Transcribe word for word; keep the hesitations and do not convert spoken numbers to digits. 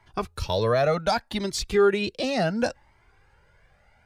of Colorado Document Security and